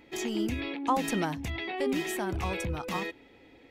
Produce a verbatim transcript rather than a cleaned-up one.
Team Altima. The Nissan Altima offers